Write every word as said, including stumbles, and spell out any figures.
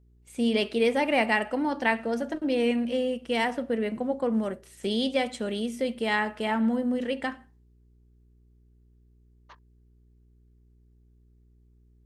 Si le quieres agregar como otra cosa, también eh, queda súper bien como con morcilla, chorizo y queda, queda muy, muy rica.